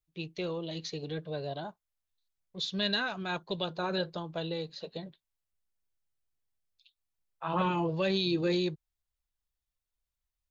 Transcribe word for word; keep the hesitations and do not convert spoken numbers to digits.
पीते हो like cigarette वगैरह, उसमें ना मैं आपको बता देता हूँ, पहले एक सेकेंड। हाँ, वही वही।